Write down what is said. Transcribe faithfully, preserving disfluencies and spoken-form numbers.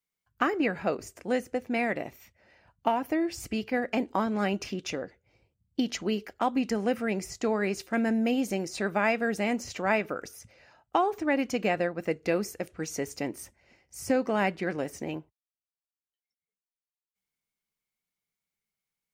I'm your host, Lisbeth Meredith, author, speaker, and online teacher. Each week, I'll be delivering stories from amazing survivors and strivers, all threaded together with a dose of persistence. So glad you're listening.